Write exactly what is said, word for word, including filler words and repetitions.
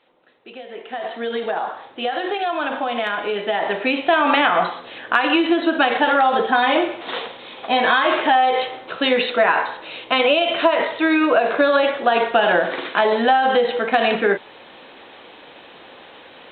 because it cuts really well. The other thing I want to point out is that the Freestyle Mouse, I use this with my cutter all the time, and I cut clear scraps. And it cuts through acrylic like butter. I love this for cutting through.